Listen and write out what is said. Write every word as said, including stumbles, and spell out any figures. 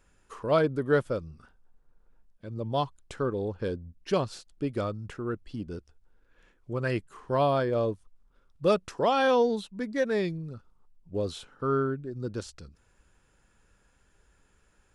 cried the Gryphon, and the Mock Turtle had just begun to repeat it, when a cry of "The trial's beginning!" was heard in the distance.